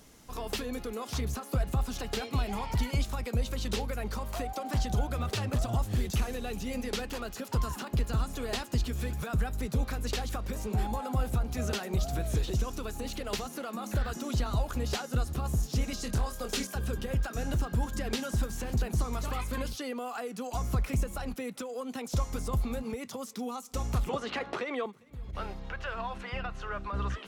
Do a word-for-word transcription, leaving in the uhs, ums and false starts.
Auf Film mit du noch schiebst, hast du etwa für schlecht rappen ein Hotkey? Ich frage mich, welche Droge dein Kopf fickt und welche Droge macht dein Bild so Offbeat? Keine Line, die in dir Battle mal trifft und das Taktgitter hast du ja heftig gefickt. Wer rappt wie du, kann sich gleich verpissen. Molle Moll fand diese Line nicht witzig. Ich glaub, du weißt nicht genau, was du da machst, aber du ja auch nicht, also das passt. Jedi steht draußen und fließt dann für Geld, am Ende verbucht der minus fünf Cent. Dein Song macht Spaß wie ne Schema, ey du Opfer, kriegst jetzt ein Veto und hängst stockbesoffen in Metros. Du hast Obdachlosigkeit Premium. Und bitte hör auf, wie Ära zu rappen, also das